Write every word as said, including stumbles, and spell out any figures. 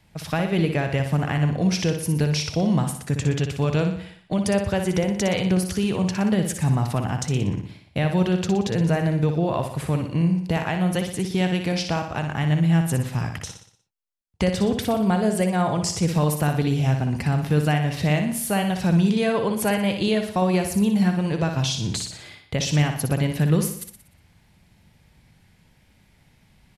Freiwilliger, der von einem umstürzenden Strommast getötet wurde, und der Präsident der Industrie- und Handelskammer von Athen. Er wurde tot in seinem Büro aufgefunden. Der einundsechzigjährige starb an einem Herzinfarkt. Der Tod von Malle-Sänger und T V-Star Willi Herren kam für seine Fans, seine Familie und seine Ehefrau Jasmin Herren überraschend. Der Schmerz über den Verlust